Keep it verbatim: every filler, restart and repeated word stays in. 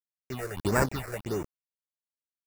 ఇలా చూసినప్పుడు